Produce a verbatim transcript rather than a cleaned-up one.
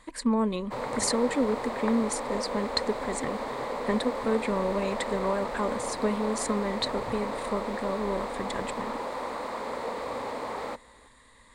Next morning, the soldier with the green whiskers went to the prison, and took Ojo away to the royal palace, where he was summoned to appear before the girl ruler for judgment.